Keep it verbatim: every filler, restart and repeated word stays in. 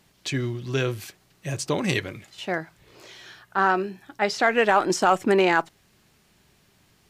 to live at Stonehaven? Sure. Um, I started out in South Minneapolis.